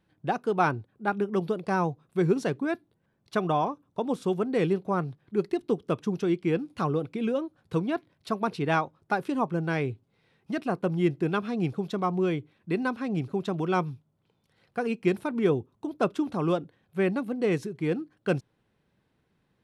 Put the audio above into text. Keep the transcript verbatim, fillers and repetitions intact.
đã cơ bản đạt được đồng thuận cao về hướng giải quyết. Trong đó có một số vấn đề liên quan được tiếp tục tập trung cho ý kiến, thảo luận kỹ lưỡng, thống nhất trong ban chỉ đạo tại phiên họp lần này, nhất là tầm nhìn từ năm hai nghìn không trăm ba mươi đến năm hai nghìn không trăm bốn mươi lăm. Các ý kiến phát biểu cũng tập trung thảo luận về năm vấn đề dự kiến cần